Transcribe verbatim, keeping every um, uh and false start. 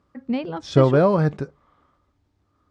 Het Nederlandse Zowel het...